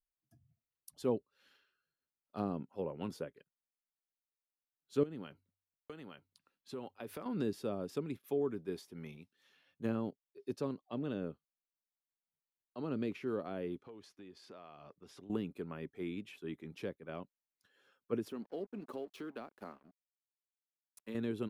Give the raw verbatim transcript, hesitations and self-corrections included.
So, um, hold on one second. So anyway, anyway, so I found this, uh, somebody forwarded this to me. Now it's on, I'm going to, I'm going to make sure I post this, uh, this link in my page so you can check it out, but it's from open culture dot com. And there's an